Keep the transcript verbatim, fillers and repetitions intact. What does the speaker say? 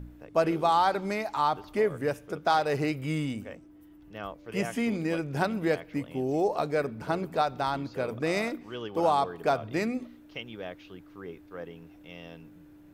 परिवार में आपके व्यस्तता रहेगी। किसी निर्धन व्यक्ति को अगर धन का दान कर दें तो आपका दिन